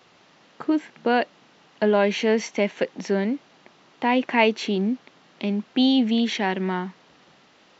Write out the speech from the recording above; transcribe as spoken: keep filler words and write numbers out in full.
Cuthbert Aloysius Shepherdson Tay Kay Chin and P V Sharma